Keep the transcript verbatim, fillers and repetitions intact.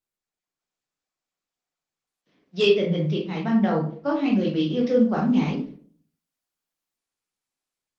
Về tình hình thiệt hại ban đầu, có hai người bị yêu thương Quảng Ngãi.